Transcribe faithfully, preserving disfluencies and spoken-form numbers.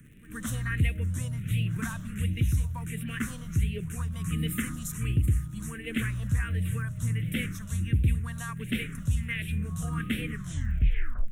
Pretend I never been a G, but I be with this shit, focus my energy. A boy making the semi squeeze. Be one of them writing ballads for a penitentiary. If you and I was meant to be natural born enemies.